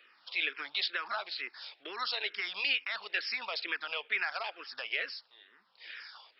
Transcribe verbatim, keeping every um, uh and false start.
Στη ηλεκτρονική συνταγογράφηση μπορούσαν και οι μη έχοντες σύμβαση με τον ΕΟΠΗ να γράφουν συνταγές. Mm.